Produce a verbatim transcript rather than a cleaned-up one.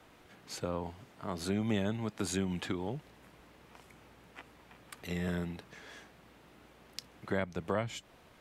So I'll zoom in with the zoom tool and grab the brush